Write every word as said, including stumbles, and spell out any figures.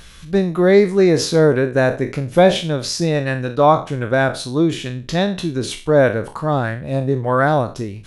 been gravely asserted that the confession of sin and the doctrine of absolution tend to the spread of crime and immorality.